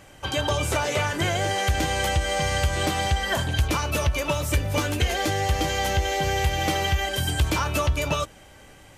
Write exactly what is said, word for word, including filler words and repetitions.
Que mau sayane, I talk about symphony.